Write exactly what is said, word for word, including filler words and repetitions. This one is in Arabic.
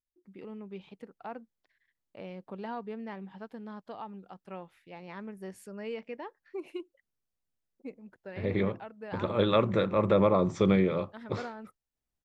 بيقولوا انه بيحيط الارض آه، كلها، وبيمنع المحيطات انها تقع من الاطراف، يعني عامل زي الصينيه كده. مقتنعين ان ايوه. الارض لا، عامله زي الارض الصينيه. الارض عباره عن صينيه، اه. عباره عن